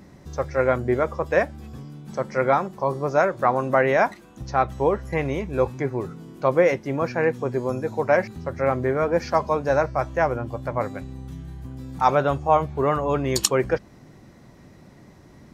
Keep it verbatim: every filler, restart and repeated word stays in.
চট্টগ্রাম বিভাগ হতে চট্টগ্রাম, কক্সবাজার, ব্রাহ্মণবাড়িয়া, চাঁদপুর, ফেনী, লক্ষ্মীপুর। তবে এতিম ও শারীরিক প্রতিবন্ধী কোটায় চট্টগ্রাম বিভাগের সকল জেলার প্রার্থী আবেদন করতে পারবেন। আবেদন ফর্ম পূরণ ও নিয়োগ পরীক্ষা